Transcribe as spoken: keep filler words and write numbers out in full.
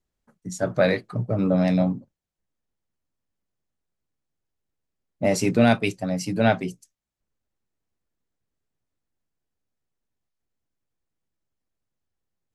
Desaparezco cuando me nombro. Necesito una pista, necesito una pista.